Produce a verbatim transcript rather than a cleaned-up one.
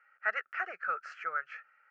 Had it petticoats, George?